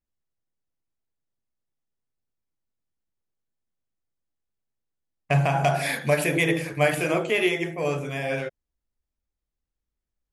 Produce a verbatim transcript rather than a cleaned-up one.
Mas você queria, mas você não queria que fosse, né?